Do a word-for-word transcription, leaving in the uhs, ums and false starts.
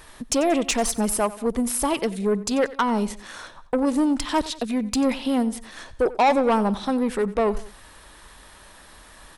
dare to trust myself within sight of your dear eyes, or within touch of your dear hands, though all the while I'm hungry for both.